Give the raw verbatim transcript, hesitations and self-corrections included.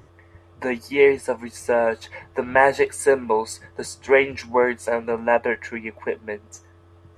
The years of research, the magic symbols, the strange words and the laboratory equipment.